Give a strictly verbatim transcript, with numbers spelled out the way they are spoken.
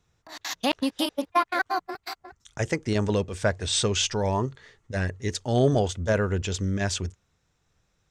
Can you keep it down? I think the envelope effect is so strong that it's almost better to just mess with